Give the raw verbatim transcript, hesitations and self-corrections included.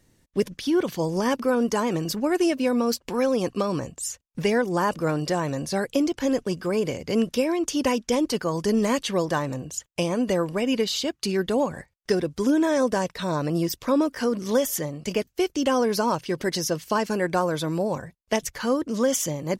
With beautiful lab-grown diamonds worthy of your most brilliant moments. Their lab-grown diamonds are independently graded and guaranteed identical to natural diamonds. And they're ready to ship to your door. Go to Blue Nile dot com and use promo code LISTEN to get fifty dollars off your purchase of five hundred dollars or more. That's code LISTEN at